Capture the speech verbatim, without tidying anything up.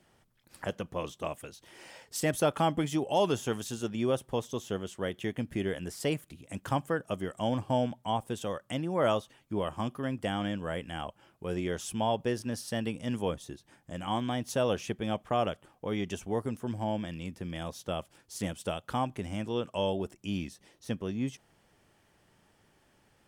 at the post office. Stamps dot com brings you all the services of the U S Postal Service right to your computer in the safety and comfort of your own home, office, or anywhere else you are hunkering down in right now. Whether you're a small business sending invoices, an online seller shipping out product, or you're just working from home and need to mail stuff, Stamps dot com can handle it all with ease. Simply use